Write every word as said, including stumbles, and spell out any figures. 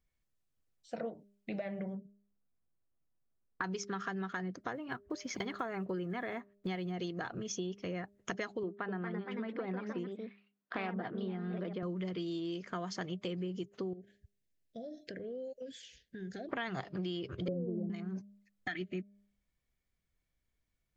seru di Bandung. Habis makan-makan itu paling aku sisanya kalau yang kuliner ya nyari-nyari bakmi sih kayak, tapi aku lupa namanya, cuma itu enak sih. Kayak bakmi yang nggak jauh dari kawasan I T B gitu. Oh terus, hmm, kamu pernah nggak di di yang sekitar I T B?